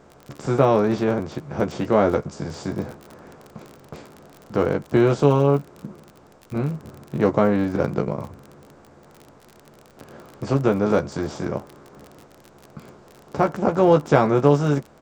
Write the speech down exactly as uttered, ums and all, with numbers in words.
知道了一些很奇很奇怪的冷知识。对，比如说，嗯，有关于人的吗？你说人的冷知识哦？他他跟我讲的都是